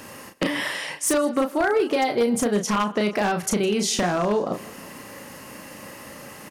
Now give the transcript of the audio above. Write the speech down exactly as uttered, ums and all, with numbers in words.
So before we get into the topic of today's show,